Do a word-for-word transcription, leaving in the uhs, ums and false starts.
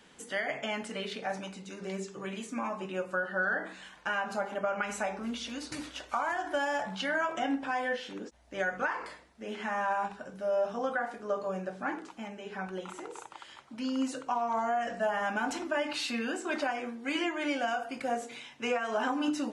And today she asked me to do this really small video for her, um, talking about my cycling shoes, which are the Giro Empire shoes. They are black, they have the holographic logo in the front, and they have laces. These are the mountain bike shoes, which I really really love because they allow me to